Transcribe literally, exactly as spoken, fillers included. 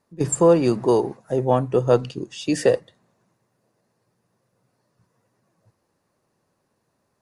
“Before you go, I want to hug you,” she said.